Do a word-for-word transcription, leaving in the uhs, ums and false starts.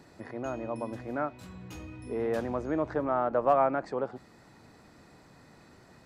מכינה, אני רב במכינה. אני מזמין אתכם לדבר הענק שהולך